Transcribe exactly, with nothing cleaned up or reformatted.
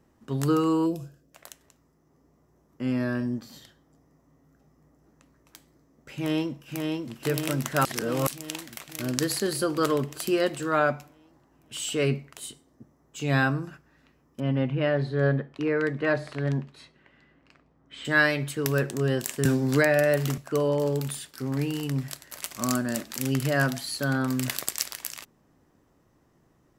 blue and pink, pink, different colors. Now this is a little teardrop shaped gem, and it has an iridescent shine to it with the red, gold, green on it. We have some